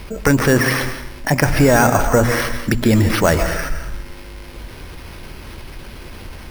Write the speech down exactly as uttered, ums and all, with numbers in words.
Princess Agafia of Rus became his wife.